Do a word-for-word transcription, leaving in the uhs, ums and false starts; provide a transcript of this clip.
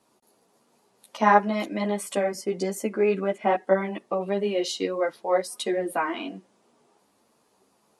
Cabinet ministers who disagreed with Hepburn over the issue were forced to resign.